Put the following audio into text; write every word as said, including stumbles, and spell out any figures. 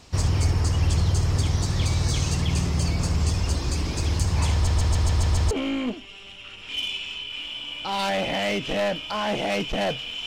I hate him! I hate him!